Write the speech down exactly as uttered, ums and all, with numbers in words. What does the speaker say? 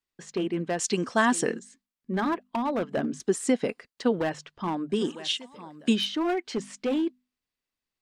estate investing classes, not all of them specific to West Palm Beach. Be sure to stay